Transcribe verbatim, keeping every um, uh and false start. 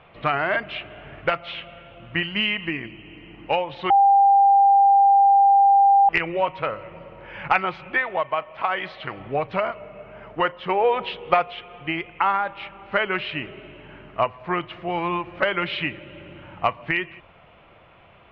Third, that believing also in water. And as they were baptized in water, we're told that they had fellowship, a fruitful fellowship, a faithful